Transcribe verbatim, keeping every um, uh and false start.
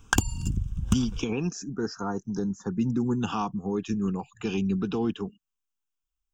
Die grenzüberschreitenden Verbindungen haben heute nur noch geringe Bedeutung.